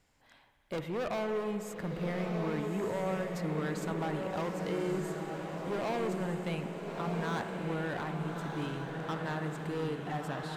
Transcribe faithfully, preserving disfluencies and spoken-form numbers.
If you're always comparing where you are to where somebody else is, you're always going to think, I'm not where I need to be. I'm not as good as I